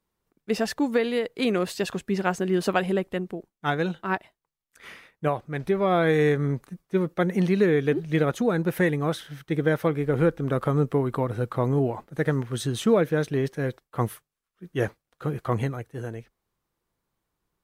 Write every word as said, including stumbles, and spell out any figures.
hvis jeg skulle vælge en ost, jeg skulle spise resten af livet, så var det heller ikke den, Bo. Nej, vel? Nej. Nå, men det var, øh, det var bare en lille litteraturanbefaling også. Det kan være, at folk ikke har hørt dem, der er kommet en bog i går, der hedder Kongeord. Der kan man på side syvoghalvfjerds læse, at kong, ja, kong Henrik, det hedder han ikke.